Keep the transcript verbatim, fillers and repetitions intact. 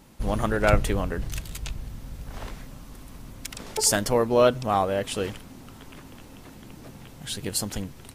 one hundred out of two hundred. Centaur blood? Wow, they actually actually give something